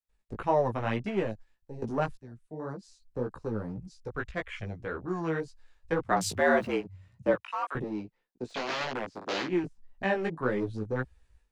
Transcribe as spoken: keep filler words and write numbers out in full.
the call of an idea, they had left their forests, their clearings, the protection of their rulers, their prosperity, their poverty, the surroundings of their youth, and the graves of their